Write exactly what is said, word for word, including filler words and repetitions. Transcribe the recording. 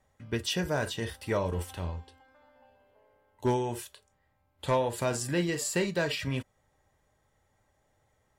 به چه وجه اختیار افتاد؟ گفت تا فضله صیدش می